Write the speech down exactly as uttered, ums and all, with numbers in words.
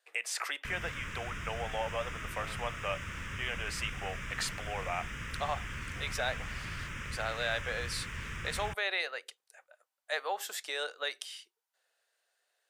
it's creepier that you don't know a lot about them in the first one, but you're going to do a sequel, explore that. Oh, exactly. Exactly, I but it's, it's all very, like, it also scale, like,